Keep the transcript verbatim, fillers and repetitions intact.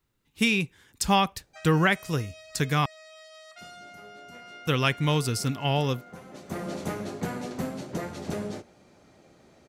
He talked directly to God. They're like Moses and all of